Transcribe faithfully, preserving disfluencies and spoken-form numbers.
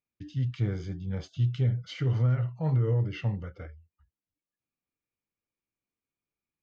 politiques et dynastiques survinrent en dehors des champs de bataille.